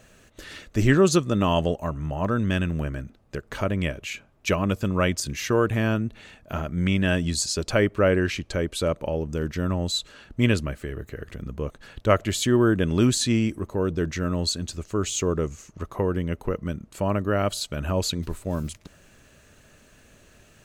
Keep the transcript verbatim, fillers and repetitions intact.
The heroes of the novel are modern men and women. They're cutting edge. Jonathan writes in shorthand. Uh, Mina uses a typewriter. She types up all of their journals. Mina's my favorite character in the book. Doctor Seward and Lucy record their journals into the first sort of recording equipment phonographs. Van Helsing performs